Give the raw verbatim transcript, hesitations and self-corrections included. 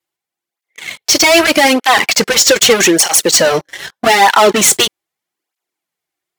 Today we're going back to Bristol Children's Hospital, where I'll be speaking